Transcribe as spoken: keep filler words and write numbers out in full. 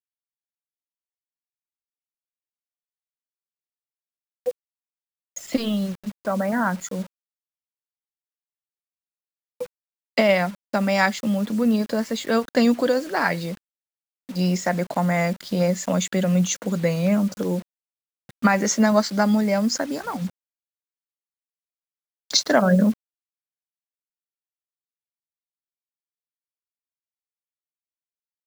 Sim, também acho. É, também acho muito bonito essas. Eu tenho curiosidade de saber como é que é- são as pirâmides por dentro. Mas esse negócio da mulher eu não sabia, não. Estranho.